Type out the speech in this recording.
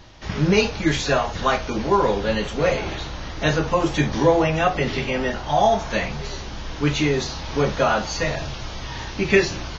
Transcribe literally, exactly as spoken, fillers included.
Make yourself like the world and its ways, as opposed to growing up into Him in all things, which is what God said. Because